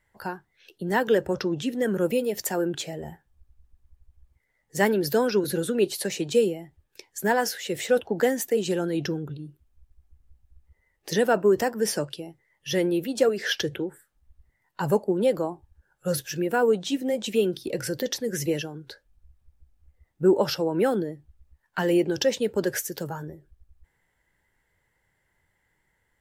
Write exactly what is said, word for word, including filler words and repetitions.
i nagle poczuł dziwne mrowienie w całym ciele. Zanim zdążył zrozumieć, co się dzieje, znalazł się w środku gęstej zielonej dżungli. Drzewa były tak wysokie, że nie widział ich szczytów, a wokół niego rozbrzmiewały dziwne dźwięki egzotycznych zwierząt. Był oszołomiony, ale jednocześnie podekscytowany.